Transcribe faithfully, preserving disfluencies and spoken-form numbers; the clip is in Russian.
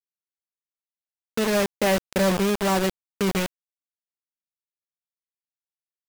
Первая часть «Рабы Влада четыре».